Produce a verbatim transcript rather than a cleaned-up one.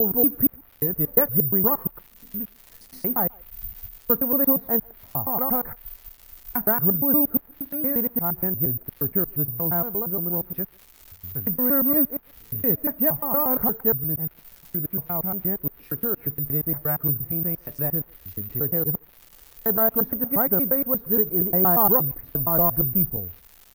people.